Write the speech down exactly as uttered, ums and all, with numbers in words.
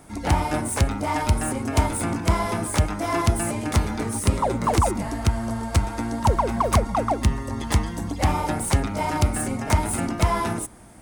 Dancing, dancing, dancing, dancing, dancing in the silver sky. Dancing, dancing, dancing, dancing.